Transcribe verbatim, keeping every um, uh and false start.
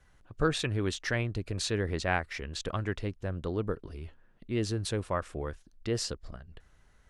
A person who is trained to consider his actions, to undertake them deliberately, is, in so far forth, disciplined.